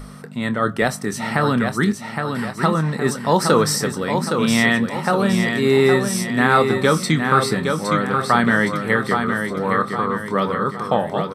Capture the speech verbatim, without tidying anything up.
And our guest is Helen Reese. Helen, Helen is also a sibling, also a and sibling. Helen and is Helen now the go-to person, go-to or the primary caregiver for her brother, Paul.